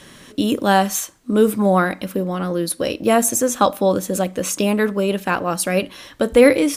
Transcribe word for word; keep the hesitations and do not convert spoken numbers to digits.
Eat less, move more if we want to lose weight. Yes, this is helpful. This is like the standard way to fat loss, right? But there is